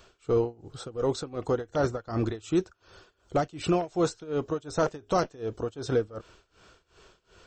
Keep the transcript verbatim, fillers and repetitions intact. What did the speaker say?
și eu să vă rog să mă corectați dacă am greșit, la Chișinău au fost procesate toate procesele verbale